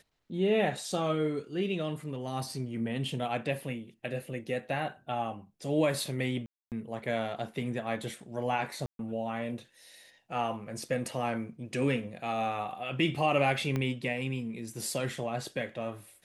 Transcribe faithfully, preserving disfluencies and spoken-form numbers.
Yeah, so leading on from the last thing you mentioned, I definitely I definitely get that. Um, it's always for me been like a, a thing that I just relax and unwind um, and spend time doing. Uh, a big part of actually me gaming is the social aspect. I've